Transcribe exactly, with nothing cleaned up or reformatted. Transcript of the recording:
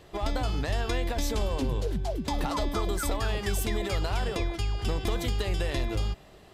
Foda mesmo, hein, cachorro? Cada produção é M C milionário? Não tô te entendendo.